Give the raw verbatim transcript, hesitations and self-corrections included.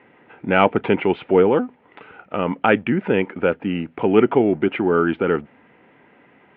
Now, potential spoiler. Um, I do think that the political obituaries that have